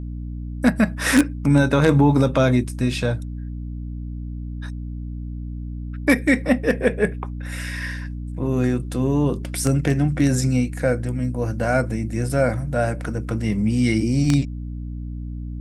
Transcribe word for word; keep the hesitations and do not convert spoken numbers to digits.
Comendo até o reboco da parede, deixar. Pô, eu tô, tô precisando perder um pezinho aí, cara. Deu uma engordada aí desde a da época da pandemia aí.